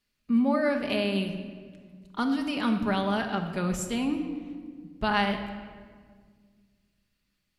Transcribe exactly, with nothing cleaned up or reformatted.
more of a under the umbrella of ghosting, but